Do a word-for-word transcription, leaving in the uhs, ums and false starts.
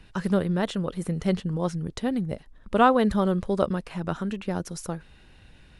I could not imagine what his intention was in returning there, but I went on and pulled up my cab a hundred yards or so.